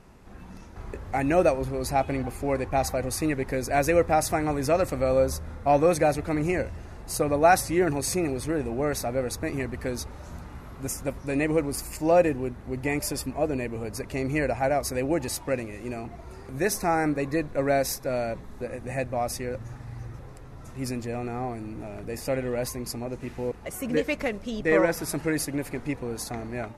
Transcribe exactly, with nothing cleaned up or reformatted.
I know that was what was happening before they pacified Rocinha, because as they were pacifying all these other favelas, all those guys were coming here. So the last year in Rocinha was really the worst I've ever spent here, because this, the, the neighborhood was flooded with, with gangsters from other neighborhoods that came here to hide out, so they were just spreading it, you know. This time they did arrest uh, the, the head boss here. He's in jail now, and uh, they started arresting some other people. Significant they, people. They arrested some pretty significant people this time, yeah.